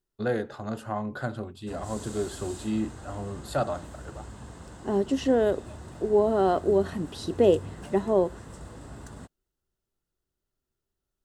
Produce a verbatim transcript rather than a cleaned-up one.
累，躺在床上看手机，然后这个手机然后吓到你了，对吧？呃，就是我我很疲惫，然后